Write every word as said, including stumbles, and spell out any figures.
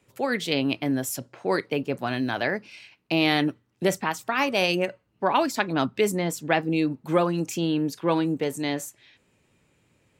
forging and the support they give one another. And this past Friday, we're always talking about business, revenue, growing teams, growing business.